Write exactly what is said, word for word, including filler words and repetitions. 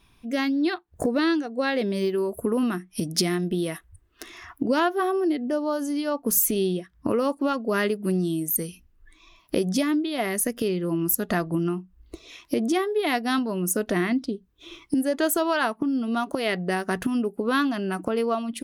Gannyo kubanga gwalemerera okuluma ejjambiya. Gwavaamu n'eddoboozi ly'okusiiya olw'okuba gwali gunyiize. Ejjambiya yasekerera omusota guno. Ejjambiya yagamba omusota nti, nze tosobola kunnumako yadde akatundu kubanga nakolebwa mu